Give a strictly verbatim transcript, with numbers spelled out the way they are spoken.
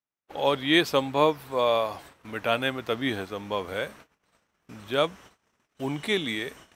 और ये संभव आ, मिटाने में तभी है संभव है जब उनके लिए